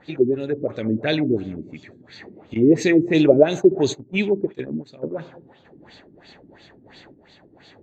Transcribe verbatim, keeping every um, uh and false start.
el gobierno departamental y los municipios. Y ese es el balance positivo que tenemos ahora.